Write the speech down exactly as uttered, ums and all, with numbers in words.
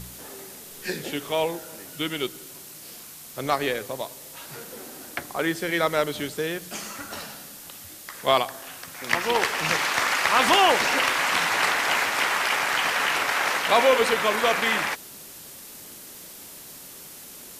Monsieur Kroll, deux minutes. En arrière, ça va. Allez, serrez la main à Monsieur Steve. Voilà. Bravo. Bravo. Bravo, Monsieur Kroll, je vous en prie.